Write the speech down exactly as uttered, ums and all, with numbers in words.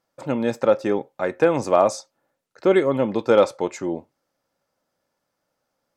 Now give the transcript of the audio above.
v ňom nestratil aj ten z vás, ktorý o ňom doteraz počul.